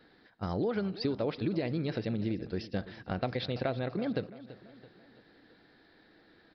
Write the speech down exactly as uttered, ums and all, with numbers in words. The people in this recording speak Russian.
а, ложен в силу того, что люди, они не совсем индивиды. То есть а, там, конечно, есть разные аргументы.